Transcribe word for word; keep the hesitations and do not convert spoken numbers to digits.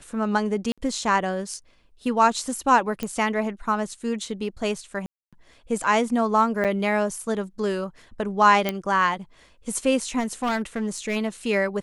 from among the deepest shadows. He watched the spot where Cassandra had promised food should be placed for him, his eyes no longer a narrow slit of blue, but wide and glad, his face transformed from the strain of fear with